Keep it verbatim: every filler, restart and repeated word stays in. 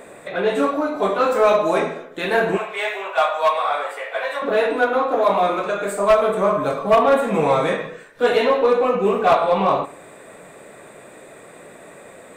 અને જો કોઈ ખોટો જવાબ હોય તેના ગુણ બે ગુણ કાપવામાં આવે છે અને જો પ્રયત્ન ન કરવામાં આવે મતલબ કે સવાલનો જવાબ લખવામાં જ ન આવે તો એનો કોઈ પણ ગુણ કાપવામાં આવે